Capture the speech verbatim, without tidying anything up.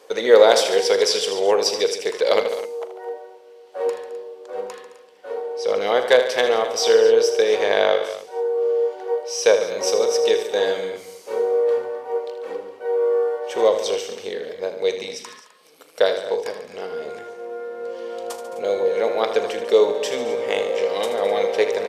for the year last year, so I guess his reward is he gets kicked out. So now I've got ten officers, they have seven, so let's give them two officers from here, and that way these guys both have nine. No way, I don't want them to go to Hanzhong, I want to take them